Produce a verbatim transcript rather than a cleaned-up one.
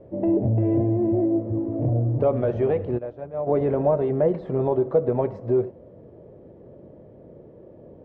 Tom m'a juré qu'il n'a jamais envoyé le moindre email sous le nom de code de Maurice deux.